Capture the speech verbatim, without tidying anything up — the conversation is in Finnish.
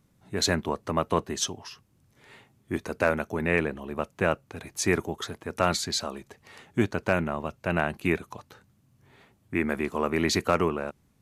ja sen tuottama totisuus. Yhtä täynnä kuin eilen olivat teatterit, sirkukset ja tanssisalit, yhtä täynnä ovat tänään kirkot. Viime viikolla vilisi kaduilla ja